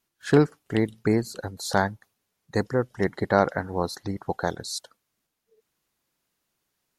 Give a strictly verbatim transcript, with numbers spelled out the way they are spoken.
Schiff played bass and sang, Debler played guitar and was lead vocalist.